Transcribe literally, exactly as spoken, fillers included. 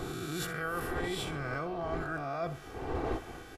Paraphrase no longer up.